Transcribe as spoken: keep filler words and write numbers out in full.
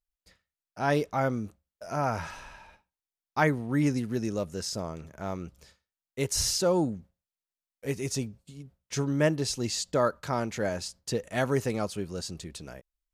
I I'm uh I really really love this song. Um, it's so it, it's a tremendously stark contrast to everything else we've listened to tonight.